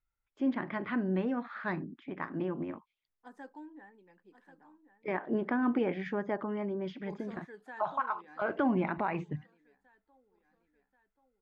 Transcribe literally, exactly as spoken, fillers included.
经常看，它没有很巨大，没有没有。啊，在公园里面可以看到。对呀，你刚刚不也是说在公园里面是不是我经常？说是在哦，画动物园里呃，动物面，园，不好意思，